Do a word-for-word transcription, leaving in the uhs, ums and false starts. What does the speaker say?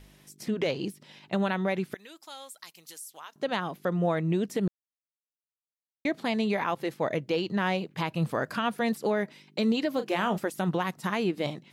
two days. And when I'm ready for new clothes, I can just swap them out for more new to me. You're planning your outfit for a date night, packing for a conference, or in need of a gown for some black tie event.